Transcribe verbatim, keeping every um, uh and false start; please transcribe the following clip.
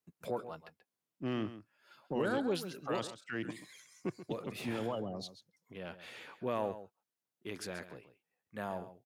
Portland. Mm. Where well, was, was across the street? What, you know, White House. Yeah. Well, exactly. Now,